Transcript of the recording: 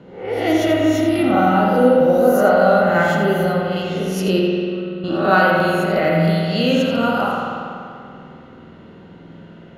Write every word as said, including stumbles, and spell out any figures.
federation के बाद बहुत ज़्यादा नेशनलिज्म, स्टेट, पार्टी, फ्रेंडली, ये था